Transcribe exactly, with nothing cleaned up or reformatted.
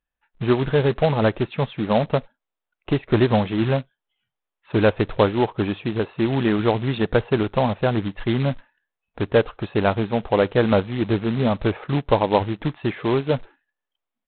Je voudrais répondre à la question suivante. Qu'est-ce que l'Évangile? Cela fait trois jours que je suis à Séoul et aujourd'hui j'ai passé le temps à faire les vitrines. Peut-être que c'est la raison pour laquelle ma vue est devenue un peu floue pour avoir vu toutes ces choses.